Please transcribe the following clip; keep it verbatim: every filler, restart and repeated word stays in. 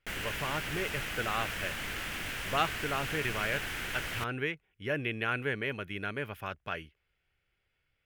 وفات میں اختلاف ہے، باختلاف روایت اٹھانوے یا ننانوے میں مدینہ میں وفات پائی۔